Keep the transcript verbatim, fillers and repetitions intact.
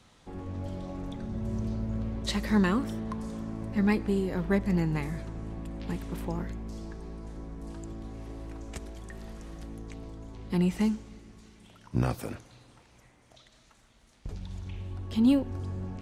Check her mouth. There might be a ribbon in there, like before. Anything? Nothing. Can you